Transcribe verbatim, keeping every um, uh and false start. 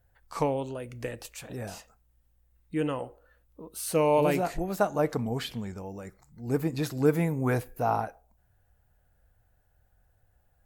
called like Death Chat. Yeah. You know, so what like... Was that, what was that like emotionally though? Like living, just living with that